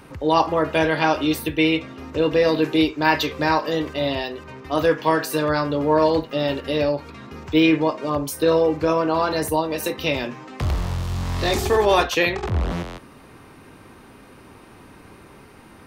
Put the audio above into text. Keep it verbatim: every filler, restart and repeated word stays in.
a lot more better how it used to be. It'll be able to beat Magic Mountain and other parks around the world, and it'll be um, still going on as long as it can. Thanks for watching.